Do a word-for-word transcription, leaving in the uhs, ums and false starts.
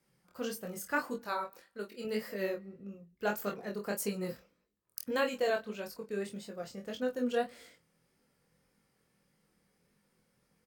korzystanie z Kahota lub innych platform edukacyjnych. Na literaturze skupiłyśmy się właśnie też na tym, że